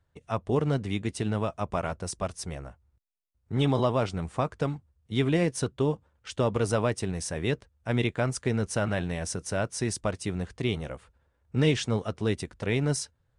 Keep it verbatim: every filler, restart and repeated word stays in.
опорно-двигательного аппарата спортсмена. Немаловажным фактом является то, что образовательный совет Американской национальной ассоциации спортивных тренеров National Athletic Trainers